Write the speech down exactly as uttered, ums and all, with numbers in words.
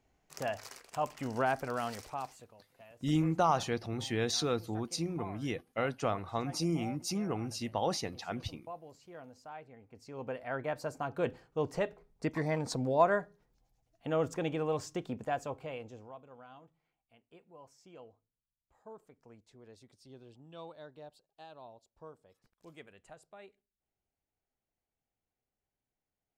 Okay, helped you wrap it around your popsicle. 因大学同学涉足金融业而转行经营金融及保险产品。Bubbles here on the side here. You can see a little bit of air gaps. That's not good. Little tip: dip your hand in some water. I know it's going to get a little sticky, but that's okay. And just rub it around, and it will seal perfectly to it. As you can see here, there's no air gaps at all. It's perfect. We'll give it a test bite.